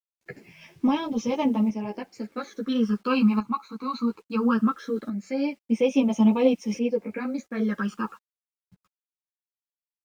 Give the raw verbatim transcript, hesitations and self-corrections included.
Majanduse edendamisele täpselt vastupidiselt toimivad maksutõusud ja uued maksud on see, mis esimesena valitsusliidu programmist välja paistab.